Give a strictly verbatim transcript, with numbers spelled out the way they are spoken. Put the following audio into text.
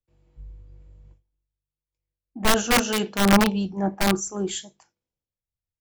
Да жужжит он, не видно там, слышит.